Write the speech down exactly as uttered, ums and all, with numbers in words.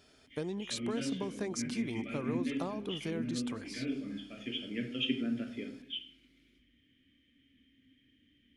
An inexpressible thanksgiving arose out of their distress. Con espacios abiertos y plantaciones.